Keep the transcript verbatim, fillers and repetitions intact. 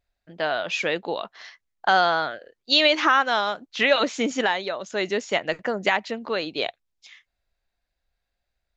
的水果，呃，因为它呢只有新西兰有，所以就显得更加珍贵一点。